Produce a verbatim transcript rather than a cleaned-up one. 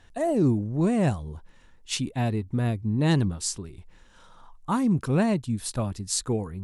"Oh, well," she added magnanimously, "I'm glad you've started scoring.